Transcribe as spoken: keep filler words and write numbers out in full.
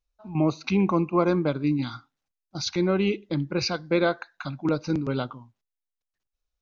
mozkin kontuaren berdina, azken hori enpresak berak kalkulatzen duelako.